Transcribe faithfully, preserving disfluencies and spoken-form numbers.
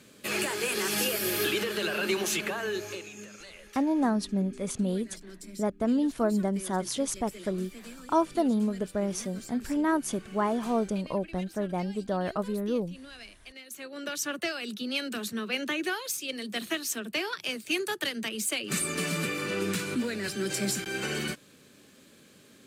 Cadena cien. Líder de la radio musical en Internet. An announcement is made. Let them inform themselves respectfully of the name of the person and pronounce it while holding open for them the door of your room. En el segundo sorteo el quinientos noventa y dos y en el tercer sorteo el ciento treinta y seis. Buenas noches.